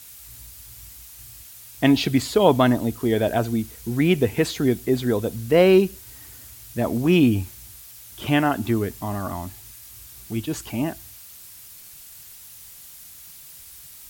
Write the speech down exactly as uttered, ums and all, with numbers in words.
And it should be so abundantly clear that as we read the history of Israel, that they, that we cannot do it on our own. We just can't.